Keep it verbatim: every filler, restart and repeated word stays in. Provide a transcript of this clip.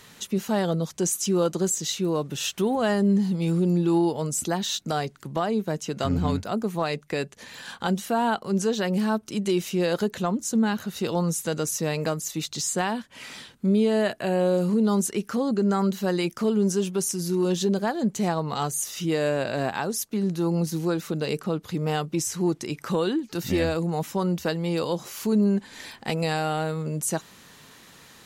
Wir feiern noch das Jahr dreißig Jahre bestohlen. Wir haben lo uns last night gebei, was ja dann mhm. haut angeweiht geht. Und war uns eine Hauptidee für Reklam zu machen für uns, das ist ja ein ganz wichtig Sache. Wir äh, haben uns Ecole genannt, weil Ecole uns sich bis so einen generellen Term als für äh, Ausbildung, sowohl von der Ecole Primaire bis Haute Ecole. Dafür ja. haben wir gefunden, weil wir ja auch von einer